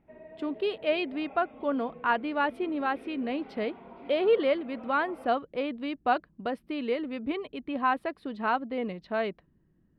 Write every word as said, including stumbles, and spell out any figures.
चूँकि एहि द्वीपक कोनो आदिवासी निवासी नहि छै, एहि लेल विद्वानसब एहि द्वीपक बस्ती लेल विभिन्न इतिहासक सुझाव देने छथि।